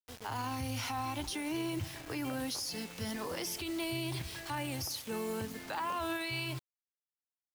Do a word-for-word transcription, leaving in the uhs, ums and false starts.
I had a dream, we were sipping whiskey neat, highest floor of the Bowery.